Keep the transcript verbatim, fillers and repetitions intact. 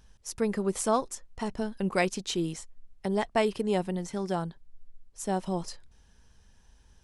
Sprinkle with salt, pepper and grated cheese, and let bake in the oven until done. Serve hot.